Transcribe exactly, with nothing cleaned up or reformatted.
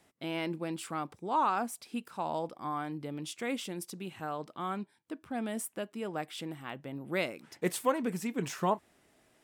And when Trump lost, he called on demonstrations to be held on the premise that the election had been rigged. It's funny because even Trump